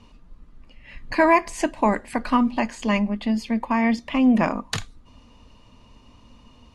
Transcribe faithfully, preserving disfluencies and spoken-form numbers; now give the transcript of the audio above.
Correct support for complex languages requires Pango.